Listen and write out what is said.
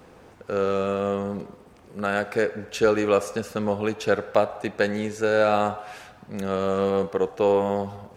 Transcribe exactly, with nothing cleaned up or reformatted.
na jaké účely vlastně se mohly čerpat ty peníze a proto